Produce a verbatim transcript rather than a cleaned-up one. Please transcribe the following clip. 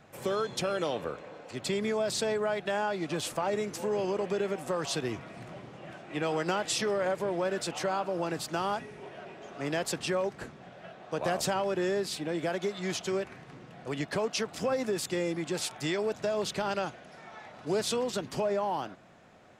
Third turnover. Your Team U S A right now, you're just fighting through a little bit of adversity. You know, we're not sure ever when it's a travel, when it's not. I mean, that's a joke, but wow. that's how it is. You know, you got to get used to it. When you coach or play this game, you just deal with those kind of whistles and play on.